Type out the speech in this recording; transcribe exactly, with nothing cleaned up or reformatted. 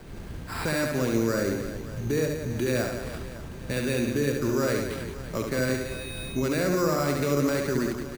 sampling rate, bit depth, and then bit rate, okay? Whenever I go to make a recording,